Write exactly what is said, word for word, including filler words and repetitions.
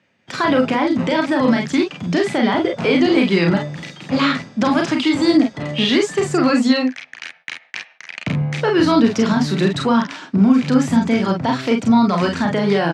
Tra local d'herbes aromatiques, de salades et de légumes. Là, dans votre cuisine, juste sous vos yeux. Pas besoin de terrasse ou de toit, Molto s'intègre parfaitement dans votre intérieur.